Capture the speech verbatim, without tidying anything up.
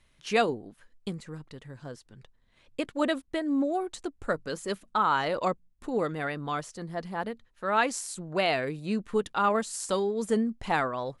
"Jove," interrupted her husband, "it would have been more to the purpose if I or poor Mary Marston had had it, for I swear you put our souls in peril."